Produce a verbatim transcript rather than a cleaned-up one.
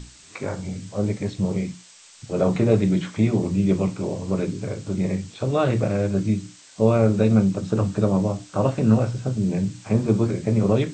يعني اقول لك اسمه ايه. ولو كده دي بتشوفيه وقولي لي برضه اخبار الدنيا ايه، ان شاء الله هيبقى لذيذ. هو دايما تمثيلهم كده مع بعض. تعرفي ان هو اساسا هينزل جزء تاني قريب؟